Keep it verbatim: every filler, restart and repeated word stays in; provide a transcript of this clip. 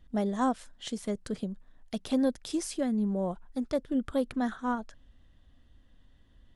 "My love," she said to him, "I cannot kiss you any more, and that will break my heart."